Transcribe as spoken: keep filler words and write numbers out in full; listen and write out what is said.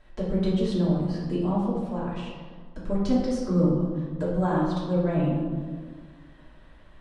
The prodigious noise, the awful flash, the portentous gloom, the blast, the rain,